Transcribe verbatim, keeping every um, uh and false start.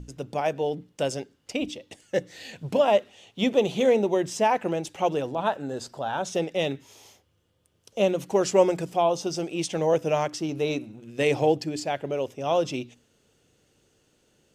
the Bible doesn't teach it. But you've been hearing the word sacraments probably a lot in this class. And, and, and of course, Roman Catholicism, Eastern Orthodoxy, they, they hold to a sacramental theology.